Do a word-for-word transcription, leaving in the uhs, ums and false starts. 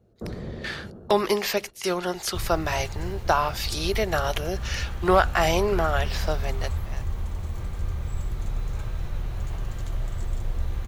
Um Infektionen zu vermeiden, darf jede Nadel nur einmal verwendet werden.